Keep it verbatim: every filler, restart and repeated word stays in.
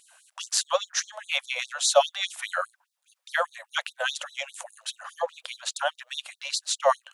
Some other Tremor aviators saw the affair, carefully recognized our uniforms, and hardly gave us time to make a decent start.